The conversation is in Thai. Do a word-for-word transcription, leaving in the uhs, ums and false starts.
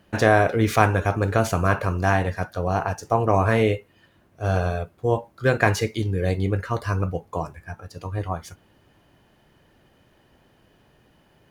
จะ รีฟันด์ น่ะครับ มันก็สามารถทำได้นะครับ แต่ว่าอาจจะต้องรอให้ เอ่อ พวกเรื่องการเช็กอิน หรืออะไรงี้ มันเข้าทางระบบก่อนนะครับ อาจจะต้องให้รออีกสัก